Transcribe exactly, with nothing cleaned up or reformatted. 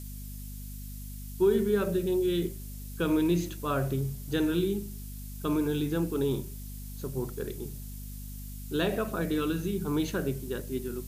कोई भी आप देखेंगे कम्युनिस्ट पार्टी जनरली कम्युनलिज्म को नहीं सपोर्ट करेगी। लैक ऑफ आइडियोलॉजी हमेशा देखी जाती है जो लोग